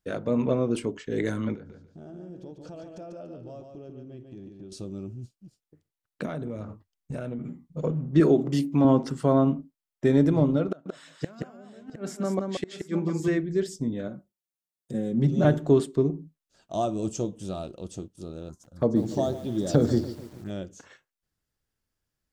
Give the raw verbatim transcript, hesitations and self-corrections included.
Ya bana, bana da çok şey gelmedi. Ha, evet, o karakterlerle bağ kurabilmek gerekiyor sanırım. Galiba. Yani o, bir o Big Mouth'u falan denedim onları da. Ya onların arasından bak şey, şey yıldızlayabilirsin ya. Ee, Midnight Neyi? Gospel. Abi o çok güzel. O çok güzel, evet. Evet. O Tabii ki. farklı bir yer. Tabii ki. Evet.